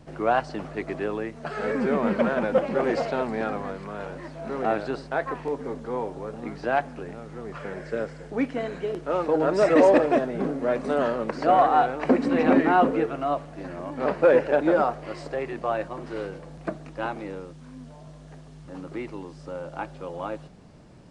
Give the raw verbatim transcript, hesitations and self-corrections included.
Grass in Piccadilly. I do, and man, it really stunned me out of my mind. It's really I was just Acapulco Gold, wasn't it? Exactly. That was really fantastic. Weekend gate. Oh, no, I'm not holding any right now. I'm sorry. No, I, which they have now given up, you know. Oh, yeah. yeah. As stated by Hunter Damiel in the Beatles' uh, actual life.